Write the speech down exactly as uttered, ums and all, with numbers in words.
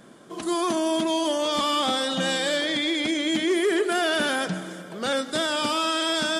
علينا مدى